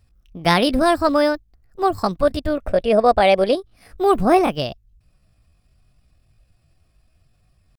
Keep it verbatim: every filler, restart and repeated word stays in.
গাড়ী ধোৱাৰ সময়ত মোৰ সম্পত্তিটোৰ ক্ষতি হ'ব পাৰে বুলি মোৰ ভয় লাগে।